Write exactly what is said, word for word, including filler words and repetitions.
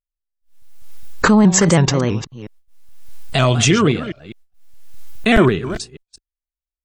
Coincidentally. Algeria. Arid.